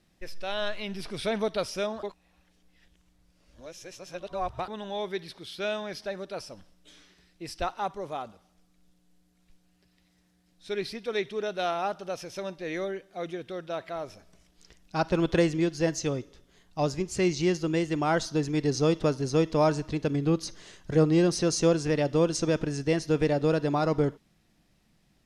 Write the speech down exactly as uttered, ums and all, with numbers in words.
Está em discussão e votação. Como não houve discussão, está em votação. Está aprovado. Solicito a leitura da ata da sessão anterior ao diretor da Casa. Ata número três mil duzentos e oito. Aos vinte e seis dias do mês de março de dois mil e dezoito, às dezoito horas e trinta minutos, reuniram-se os senhores vereadores sob a presidência do vereador Ademar Alberto.